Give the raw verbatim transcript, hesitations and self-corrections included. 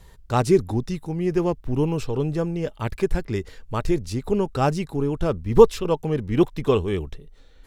কাজের গতি কমিয়ে দেওয়া পুরনো সরঞ্জাম নিয়ে আটকে থাকলে মাঠের যে কোনও কাজই করে ওঠা বীভৎস রকমের বিরক্তিকর হয়ে ওঠে।